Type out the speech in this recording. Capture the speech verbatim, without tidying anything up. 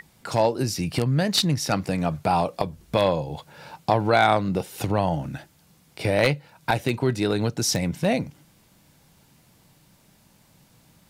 recall Ezekiel mentioning something about a bow around the throne. Okay? I think we're dealing with the same thing.